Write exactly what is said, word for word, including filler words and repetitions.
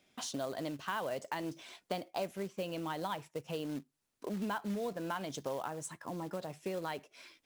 professional and empowered. And then everything in my life became more than manageable. I was like, oh my God, I feel like